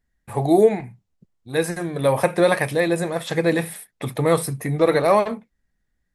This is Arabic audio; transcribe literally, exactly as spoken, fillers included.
هجوم. لازم لو خدت بالك هتلاقي لازم قفشه كده يلف ثلاثمية وستين درجه الاول.